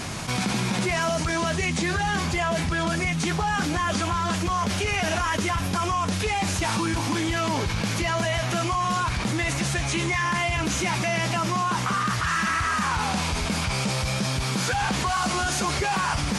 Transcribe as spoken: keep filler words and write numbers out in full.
Делать было вечером, делать было нечего. Нажимала кнопки ради остановки. Всякую хуйню делает оно. Вместе сочиняем всякое говно. А-а-а! За Павла, сука!